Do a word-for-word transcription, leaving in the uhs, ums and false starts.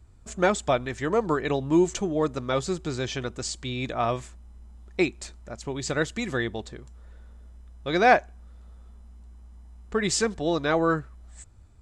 left mouse button, if you remember, it'll move toward the mouse's position at the speed of eight. That's what we set our speed variable to. Look at that. Pretty simple, and now we're